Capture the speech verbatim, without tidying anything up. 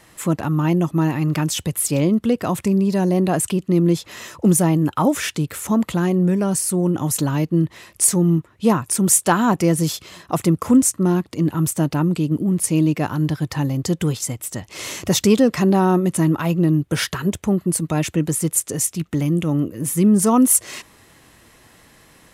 Frankfurt am Main noch mal einen ganz speziellen Blick auf den Niederländer. Es geht nämlich um seinen Aufstieg vom kleinen Müllerssohn aus Leiden zum, ja, zum Star, der sich auf dem Kunstmarkt in Amsterdam gegen unzählige andere Talente durchsetzte. Das Städel kann da mit seinen eigenen Bestandpunkten, zum Beispiel besitzt es die Blendung Simsons.